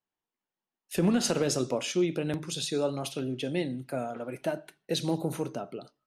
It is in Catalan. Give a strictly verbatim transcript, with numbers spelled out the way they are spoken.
Fem una cervesa al porxo i prenem possessió del nostre allotjament, que, la veritat, és molt confortable.